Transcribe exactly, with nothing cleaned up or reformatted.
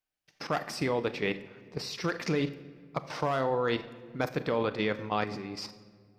Praxeology, the strictly a priori methodology of Mises.